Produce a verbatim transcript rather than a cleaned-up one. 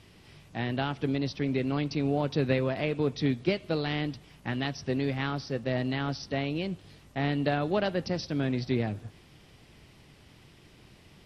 And after ministering the anointing water, they were able to get the land, and that's the new house that they're now staying in. And uh, what other testimonies do you have?